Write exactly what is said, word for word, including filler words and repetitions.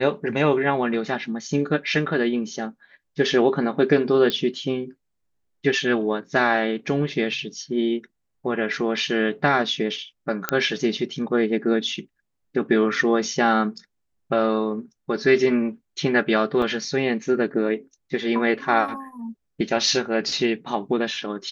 没有没有让我留下什么深刻深刻的印象。就是我可能会更多的去听，就是我在中学时期或者说是大学时本科时期去听过一些歌曲，就比如说像呃，我最近听的比较多的是孙燕姿的歌，就是因为她哦，比较适合去跑步的时候听。